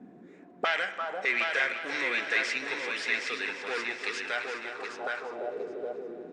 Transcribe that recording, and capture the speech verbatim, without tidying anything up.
para evitar un noventa y cinco por ciento del polvo que está, que está